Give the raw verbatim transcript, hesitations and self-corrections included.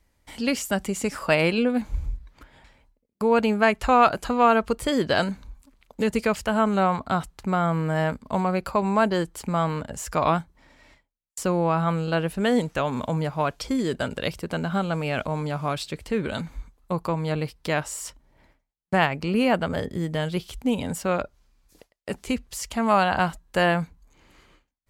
lyssna till sig själv. Gå din väg, ta, ta vara på tiden. Jag tycker ofta handlar om att man, om man vill komma dit man ska, så handlar det för mig inte om om jag har tiden direkt, utan det handlar mer om jag har strukturen. Och om jag lyckas vägleda mig i den riktningen. Så ett tips kan vara att eh,